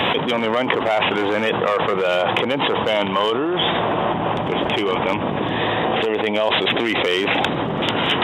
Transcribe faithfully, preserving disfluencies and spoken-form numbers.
The only run capacitors in it are for the condenser fan motors. There's two of them. Everything else is three-phase.